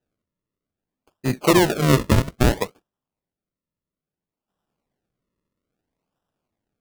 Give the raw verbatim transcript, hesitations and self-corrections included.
يكرر أن يكون